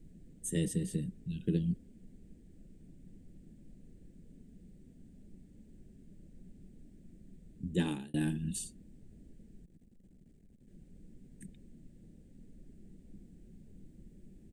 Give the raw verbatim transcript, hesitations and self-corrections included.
Sí, sí, sí, yo creo. Ya, ya. es-